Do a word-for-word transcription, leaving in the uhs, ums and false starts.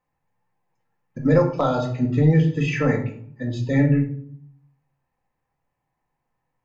The middle class continues to shrink and standard